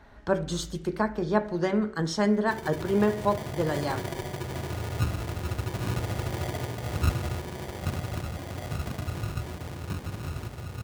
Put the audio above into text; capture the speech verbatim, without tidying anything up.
per justificar que ja podem encendre el primer foc de la llar.